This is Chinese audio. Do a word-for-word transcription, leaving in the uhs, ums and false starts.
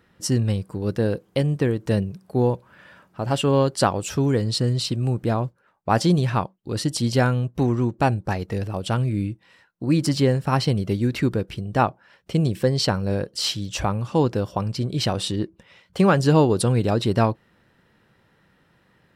自美国的 Ender 等郭。好，他说找出人生新目标。瓦基你好，我是即将步入半百的老章鱼，无意之间发现你的 YouTube 频道，听你分享了起床后的黄金一小时，听完之后我终于了解到